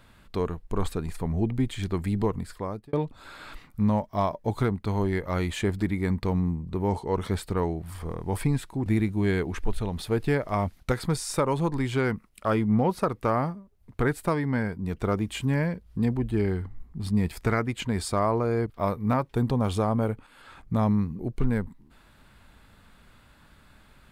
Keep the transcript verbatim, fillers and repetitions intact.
prostredníctvom hudby, čiže to výborný skladateľ. No a okrem toho je aj šéf-dirigentom dvoch orchestrov vo Fínsku, diriguje už po celom svete a tak sme sa rozhodli, že aj Mozarta predstavíme netradične, nebude znieť v tradičnej sále a na tento náš zámer nám úplne